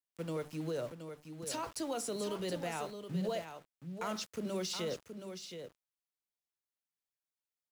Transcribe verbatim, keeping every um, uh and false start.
entrepreneur, if you will. If you will. Talk to us a little Talk bit about a little bit what about entrepreneurship, entrepreneurship